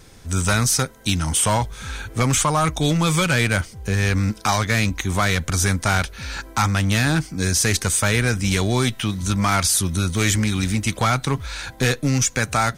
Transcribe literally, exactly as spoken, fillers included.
de dança e não só, vamos falar com uma vareira, um, alguém que vai apresentar amanhã, sexta-feira, dia oito de março de dois mil e vinte e quatro, um espetáculo